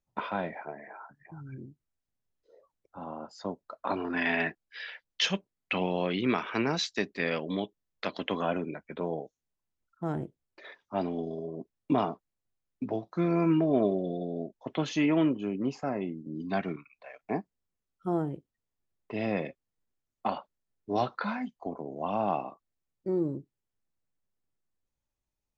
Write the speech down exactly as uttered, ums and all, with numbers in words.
はいはいはいはい。うん。ああ、そうか。あのね、ちょっと今話してて思ったことがあるんだけど、はい。あの、まあ、僕もう今年よんじゅうにさいになるんだよね。はい。で、あ、若い頃は、うん。